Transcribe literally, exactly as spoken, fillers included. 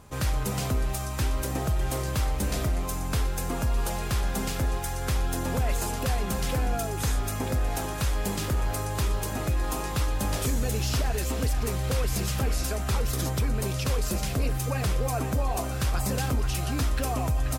Faces on posters, too many choices. If, when, what, what? I said, how much you got?